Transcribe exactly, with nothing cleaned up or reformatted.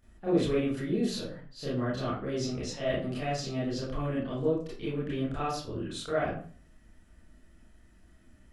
"I was waiting for you, sir," said Mordaunt, raising his head and casting at his opponent a look it would be impossible to describe.